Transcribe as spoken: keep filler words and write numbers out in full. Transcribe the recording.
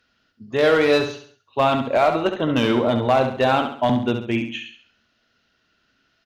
Darius climbed out of the canoe and lied down on the beach.